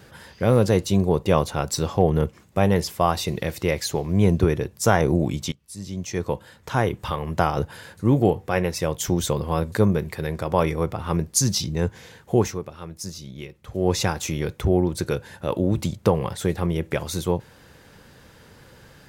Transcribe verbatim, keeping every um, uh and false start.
然而在经过调查之后呢， Binance 发现 F T X 所面对的债务以及资金缺口太庞大了，如果 Binance 要出手的话，根本可能搞不好也会把他们自己呢，或许会把他们自己也拖下去，也拖入这个呃无底洞啊，所以他们也表示说